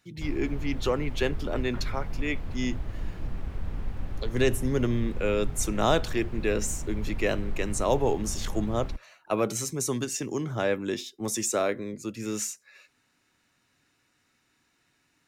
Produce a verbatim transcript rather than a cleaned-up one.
Die die irgendwie Johnny Gentle an den Tag legt, die ich will da jetzt niemandem, äh, zu nahe treten, der es irgendwie gern gern sauber um sich rum hat, aber das ist mir so 'n bisschen unheimlich, muss ich sagen, so dieses